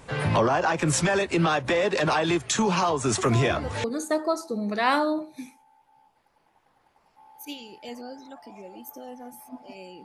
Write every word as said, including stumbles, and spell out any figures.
All right, I can smell it in my bed and I live two houses from here. Uno está acostumbrado. Sí, eso es lo que yo he visto de esas eh,